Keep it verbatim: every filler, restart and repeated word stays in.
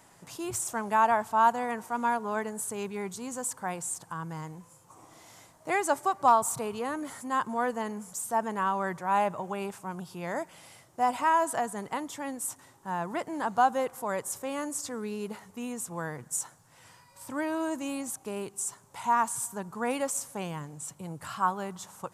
Peace from God our Father and from our Lord and Savior, Jesus Christ. Amen. There's a football stadium not more than seven-hour drive away from here that has as an entrance uh, written above it for its fans to read these words: "Through these gates pass the greatest fans in college football."